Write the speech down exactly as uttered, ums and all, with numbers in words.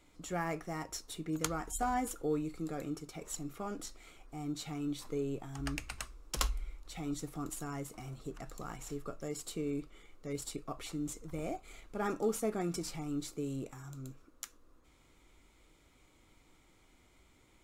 drag that to be the right size, or you can go into text and font and change the um, change the font size and hit apply. So you've got those two those two options there. But I'm also going to change the um,